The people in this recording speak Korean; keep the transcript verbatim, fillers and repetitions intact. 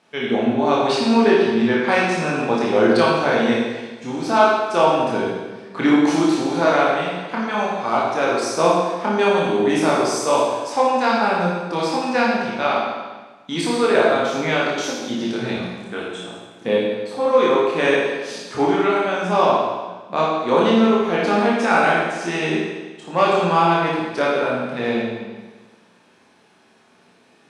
연구하고 식물의 비밀을 파헤치는 것의 열정 사이에 유사점들, 그리고 그 두 사람이 한 명은 과학자로서 한 명은 요리사로서 성장하는 또 성장기가 이 소설의 약간 중요한 축이기도 해요. 그렇죠. 네, 서로 이렇게 교류를 하면서 막 연인으로 발전할지 안 할지 조마조마하게 독자들한테